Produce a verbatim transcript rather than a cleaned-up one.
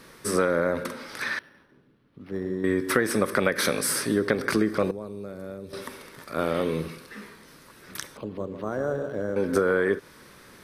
Uh, the tracing of connections. You can click on one uh, um, on one wire and uh, it